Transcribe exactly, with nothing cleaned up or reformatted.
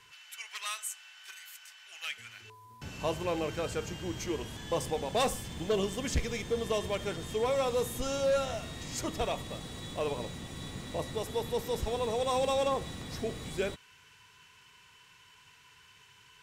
Turbulans drift ona göre. Hazırlanın arkadaşlar çünkü uçuyoruz. Bas baba bas. Bundan hızlı bir şekilde gitmemiz lazım arkadaşlar. Survivor adası şu tarafta. Hadi bakalım. Bas bas bas bas bas. Havalan havalan havalan havalan. Çok güzel.